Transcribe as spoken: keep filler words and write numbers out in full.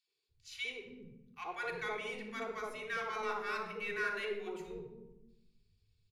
छी, अपन कमीज पर पसीना वाला हाथ एना नहीं पोछू।